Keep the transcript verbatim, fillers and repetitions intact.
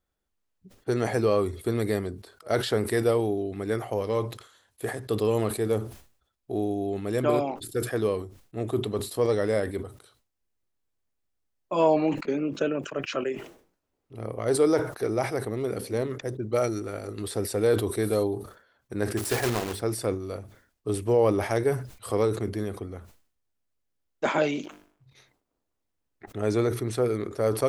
فيلم حلو قوي، فيلم جامد، اكشن كده ومليان حوارات، في حتة دراما كده، ومليان بلوت اه تويستات حلوة قوي، ممكن تبقى تتفرج عليها يعجبك. اه ممكن انت اللي ما اتفرجتش عليه. وعايز اقول لك اللي احلى كمان من الافلام حتة بقى المسلسلات وكده، وانك تتسحل مع مسلسل اسبوع ولا حاجة يخرجك من الدنيا كلها. ده حقيقي. عايز اقول لك في مسلسل